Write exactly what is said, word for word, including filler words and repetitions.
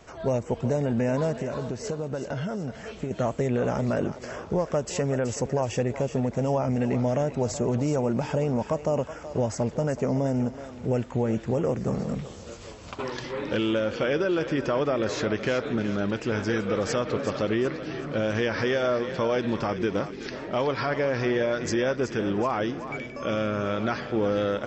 وفقدان البيانات يعد السبب الأهم في تعطيل الأعمال. وقد شمل الاستطلاع شركات متنوعة من الإمارات والسعودية والبحرين وقطر وسلطنة عمان والكويت والأردن. الفائدة التي تعود على الشركات من مثل هذه الدراسات والتقارير هي حقيقة فوائد متعددة. أول حاجة هي زيادة الوعي نحو